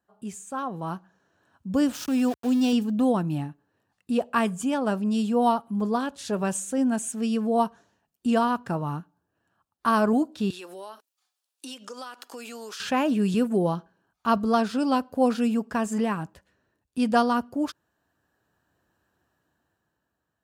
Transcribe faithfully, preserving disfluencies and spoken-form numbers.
Исава, бывшую у ней в доме, и одела в нее младшего сына своего Иакова, а руки его и гладкую шею его обложила кожею козлят и дала кушать